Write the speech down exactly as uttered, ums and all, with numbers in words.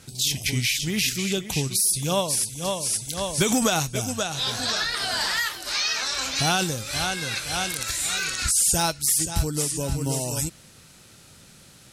چکشمیش روی کرسیام. بگو به به. بله بله بله. سبزی پلو با ماهی.